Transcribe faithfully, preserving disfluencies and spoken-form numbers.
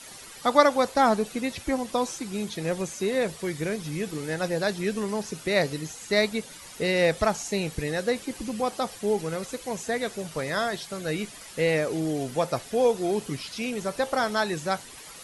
Agora, Gotardo, eu queria te perguntar o seguinte, né? Você foi grande ídolo, né? Na verdade, ídolo não se perde, ele segue é, para sempre, né? Da equipe do Botafogo, né? Você consegue acompanhar, estando aí, é, o Botafogo, outros times, até para analisar